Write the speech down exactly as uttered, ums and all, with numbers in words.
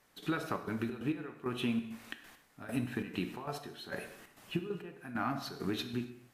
plus token, because we are approaching uh, infinity, positive side, you will get an answer which will be